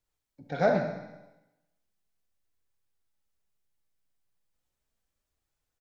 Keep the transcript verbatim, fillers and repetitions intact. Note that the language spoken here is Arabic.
انت غبي.